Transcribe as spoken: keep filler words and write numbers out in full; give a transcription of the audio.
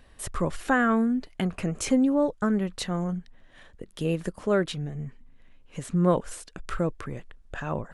It's a profound and continual undertone that gave the clergyman his most appropriate power.